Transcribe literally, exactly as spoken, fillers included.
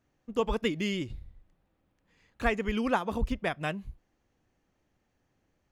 ตัวปกติดีใครจะไปรู้ล่ะว่าเขาคิดแบบนั้น